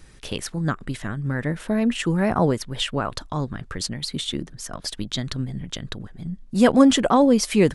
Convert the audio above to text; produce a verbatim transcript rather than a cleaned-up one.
Case will not be found murder, for I am sure I always wish well to all my prisoners who shew themselves to be gentlemen or gentlewomen. Yet one should always fear the